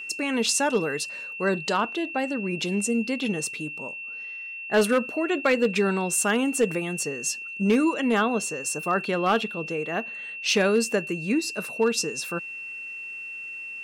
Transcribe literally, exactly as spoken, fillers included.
Spanish settlers were adopted by the region's indigenous people. As reported by the journal Science Advances, new analysis of archaeological data shows that the use of horses for